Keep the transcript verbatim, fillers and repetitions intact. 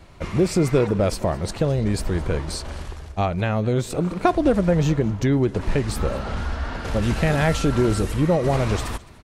This is the, the best farm, is killing these three pigs. Uh, now, there's a couple different things you can do with the pigs, though. What you can actually do is if you don't want to just